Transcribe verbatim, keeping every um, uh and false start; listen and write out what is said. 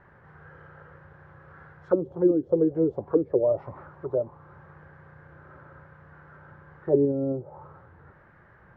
Seems to me like somebody's doing some pressure washing with them. And, uh,